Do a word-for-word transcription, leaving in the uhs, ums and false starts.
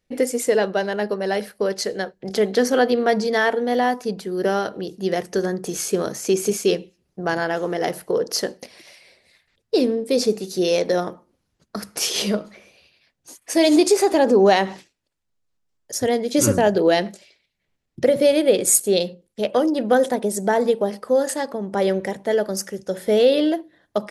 Esiste la banana come life coach, no, già, già solo ad immaginarmela, ti giuro, mi diverto tantissimo. Sì, sì, sì, banana come life coach. Io invece ti chiedo, oddio, sono indecisa tra due. Sono indecisa tra Mm. due. Preferiresti che ogni volta che sbagli qualcosa compaia un cartello con scritto fail o